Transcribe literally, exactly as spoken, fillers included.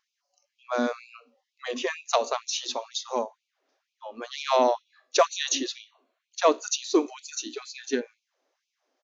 我们每天早上起床的时候，我们要叫自己起床，叫自己顺服自己，就是一件